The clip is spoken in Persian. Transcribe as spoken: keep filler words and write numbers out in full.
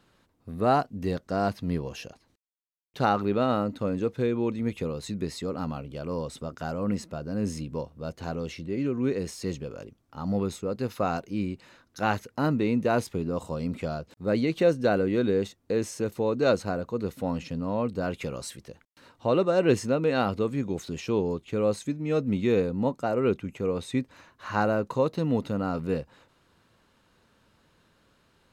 و دقت می باشد. تقریبا تا اینجا پی بردیم که کراسید بسیار عملگراست و قرار نیست بدن زیبا و تراشیده‌ای رو روی استیج ببریم، اما به صورت فرعی قطعاً به این دست پیدا خواهیم کرد و یکی از دلایلش استفاده از حرکات فانکشنال در کراسفیته. حالا برای رسیدن به اهدافی که گفته شد، کراسفیت میاد میگه ما قراره تو کراسفیت حرکات متنوع